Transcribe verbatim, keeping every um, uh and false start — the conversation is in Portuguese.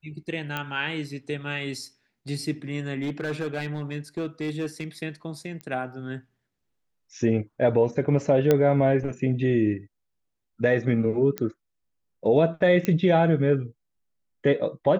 tenho que treinar mais e ter mais disciplina ali para jogar em momentos que eu esteja cem por cento concentrado, né? Sim, é bom você começar a jogar mais assim de dez minutos, ou até esse diário mesmo. Tem- pode